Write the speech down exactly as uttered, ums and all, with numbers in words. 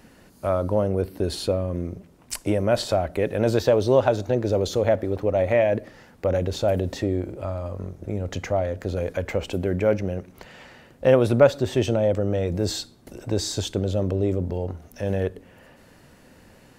uh, going with this um, E M S socket. And as I said, I was a little hesitant because I was so happy with what I had, but I decided to, um, you know, to try it because I, I trusted their judgment. And it was the best decision I ever made. This, this system is unbelievable, and it,